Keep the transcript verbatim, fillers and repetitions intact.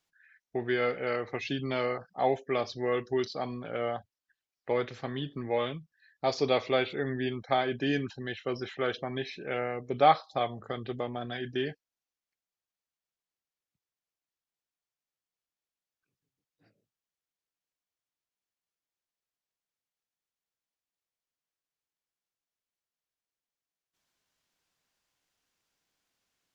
wo wir äh, verschiedene Aufblas-Whirlpools an äh, Leute vermieten wollen. Hast du da vielleicht irgendwie ein paar Ideen für mich, was ich vielleicht noch nicht äh, bedacht haben könnte bei meiner Idee?